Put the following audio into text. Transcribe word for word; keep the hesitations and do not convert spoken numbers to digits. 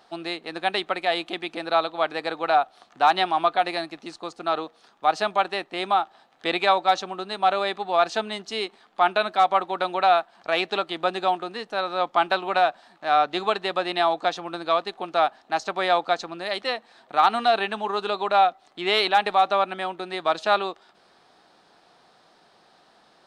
ఉంది. ఎందుకంటే ఇప్పటికే ఐకేపీ కేంద్రాలకు వాటి దగ్గర కూడా ధాన్యం అమ్మకానికి తీసుకొస్తున్నారు. వర్షం పడితే తేమ పెరిగే అవకాశం ఉంటుంది. మరోవైపు వర్షం నుంచి పంటను కాపాడుకోవడం కూడా రైతులకు ఇబ్బందిగా ఉంటుంది. తర్వాత పంటలు కూడా దిగుబడి దెబ్బతినే అవకాశం ఉంటుంది కాబట్టి కొంత నష్టపోయే అవకాశం ఉంది. అయితే రానున్న రెండు మూడు రోజులు కూడా ఇదే ఇలాంటి వాతావరణమే ఉంటుంది. వర్షాలు